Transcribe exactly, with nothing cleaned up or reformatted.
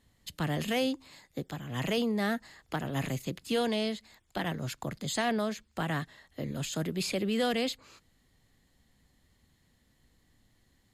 para el rey, para la reina, para las recepciones, para los cortesanos, para los servidores.